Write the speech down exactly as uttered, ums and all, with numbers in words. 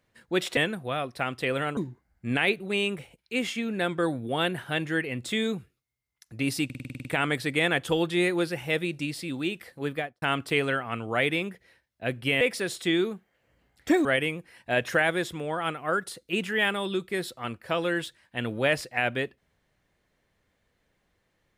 Which ten? Well, Tom Taylor on Ooh. Nightwing, issue number one hundred two. D C Comics again. I told you it was a heavy D C week. We've got Tom Taylor on writing. Again, takes us to Two. writing. Uh, Travis Moore on art. Adriano Lucas on colors. And Wes Abbott